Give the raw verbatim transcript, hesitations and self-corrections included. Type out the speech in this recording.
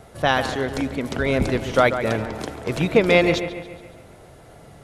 faster if you can preemptive strike them. If you can manage